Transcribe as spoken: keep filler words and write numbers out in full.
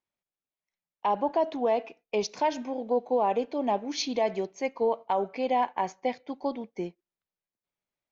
Abokatuek Estrasburgoko Areto Nagusira jotzeko aukera aztertuko dute.